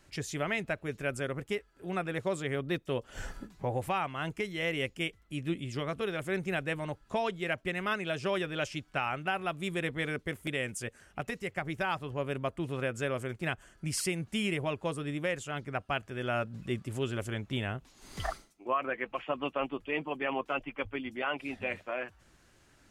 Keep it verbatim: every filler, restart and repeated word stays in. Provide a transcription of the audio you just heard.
successivamente a quel tre a zero, perché una delle cose che ho detto poco fa ma anche ieri è che i, i giocatori della Fiorentina devono cogliere a piene mani la gioia della città, andarla a vivere per, per Firenze. A te ti è capitato, dopo aver battuto tre a zero la Fiorentina, di sentire qualcosa di diverso anche da parte della, dei tifosi della Fiorentina? Guarda che è passato tanto tempo, abbiamo tanti capelli bianchi in testa, eh